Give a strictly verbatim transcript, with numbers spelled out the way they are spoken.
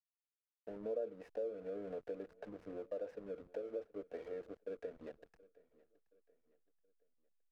Un moralista dueño de un hotel exclusivo para señoritas las protege de sus pretendientes.